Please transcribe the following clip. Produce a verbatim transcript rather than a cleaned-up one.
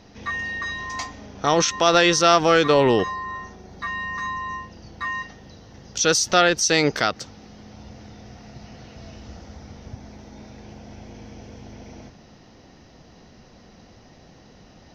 A už padají závoje dolů. Přestali cinkat.